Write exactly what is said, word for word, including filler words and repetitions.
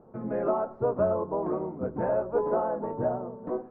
Give me lots of elbow room, but never tie me down.